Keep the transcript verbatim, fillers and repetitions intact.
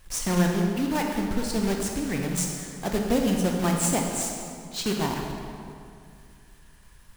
However, be right from personal experience of the beginnings of my sex, she laughed.